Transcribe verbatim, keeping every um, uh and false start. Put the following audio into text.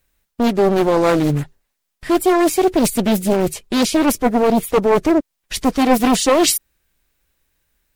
— недоумевала Алина. «Хотела сюрприз тебе сделать и еще раз поговорить с тобой о том, что ты разрушаешь...»